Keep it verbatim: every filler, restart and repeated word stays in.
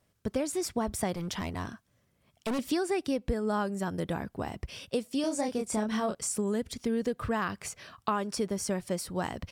But there's this website in China, and it feels like it belongs on the dark web. It feels like it somehow slipped through the cracks onto the surface web.